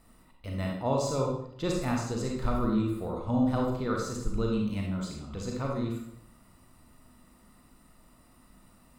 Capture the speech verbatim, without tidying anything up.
And then also, just ask, does it cover you for home health care, assisted living, and nursing home? Does it cover you?